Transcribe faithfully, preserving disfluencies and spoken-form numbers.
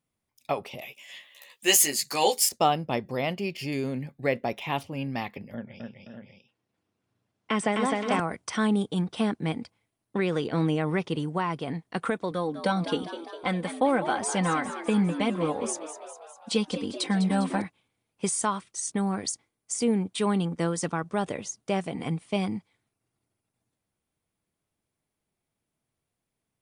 Okay. This is Gold Spun by Brandy June, read by Kathleen McInerney. As I left our tiny encampment, really only a rickety wagon, a crippled old donkey, and the four of us in our thin bedrolls, Jacoby turned over, his soft snores soon joining those of our brothers, Devin and Finn.